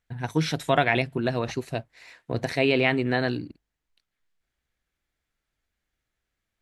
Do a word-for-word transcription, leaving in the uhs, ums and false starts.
هخش اتفرج عليها كلها واشوفها، واتخيل يعني ان انا